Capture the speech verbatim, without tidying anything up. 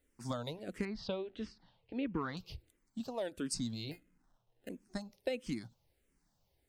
learning, okay? So just give me a break. You can learn through T V. Thank, thank, thank you.